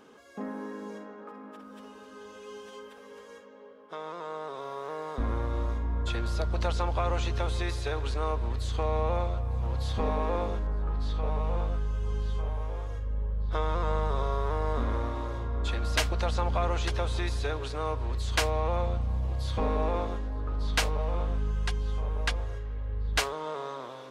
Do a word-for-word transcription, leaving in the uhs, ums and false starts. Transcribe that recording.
ჩემს საკუთარ სამყაროში თავს ისე ვგრძნობ უცხოდ, უცხოდ, უცხოდ. ჩემს საკუთარ სამყაროში თავს ისე ვგრძნობ უცხოდ, უცხოდ.